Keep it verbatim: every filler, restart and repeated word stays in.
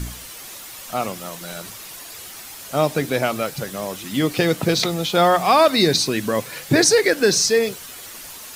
I don't know, man. I don't think they have that technology. You okay with pissing in the shower? Obviously, bro. Pissing in the sink